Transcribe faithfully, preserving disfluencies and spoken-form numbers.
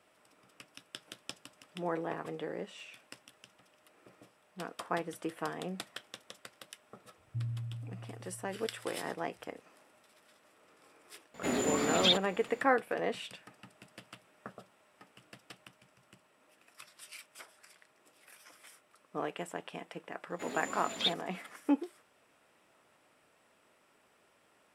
more lavenderish, not quite as defined. I can't decide which way I like it. We'll know when I get the card finished. Well, I guess I can't take that purple back off, can I?